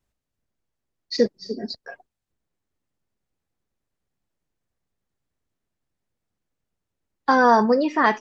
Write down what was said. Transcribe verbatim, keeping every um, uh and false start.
是的，是的，是的。呃，模拟法